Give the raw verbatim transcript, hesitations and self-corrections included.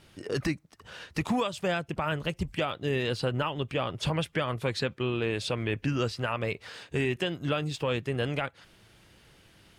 Det, det kunne også være, at det bare er en rigtig bjørn, øh, altså navnet Bjørn, Thomas Bjørn for eksempel, øh, som øh, bider sin arm af. Øh, den løgnhistorie, det er en anden gang.